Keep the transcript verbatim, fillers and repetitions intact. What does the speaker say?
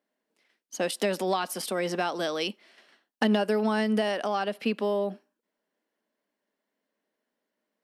So there's lots of stories about Lily. Another one that a lot of people